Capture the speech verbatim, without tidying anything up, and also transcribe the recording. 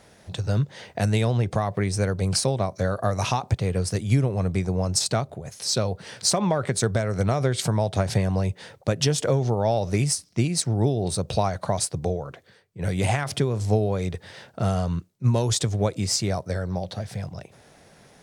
to them, and the only properties that are being sold out there are the hot potatoes that you don't want to be the one stuck with. So some markets are better than others for multifamily, but just overall, these these rules apply across the board. You know, you have to avoid um, most of what you see out there in multifamily.